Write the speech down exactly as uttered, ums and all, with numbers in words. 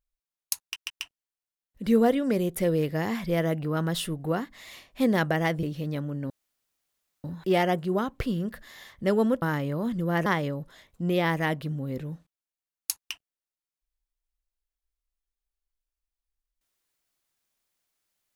Riũa riumĩrĩte wega rĩa rangi wa macungwa, hena mbarathi ya ihenya mũno. Ya rangi wa pink, naguo mũtwe wayo nĩ wa rayo nĩ ya rangi mwerũ.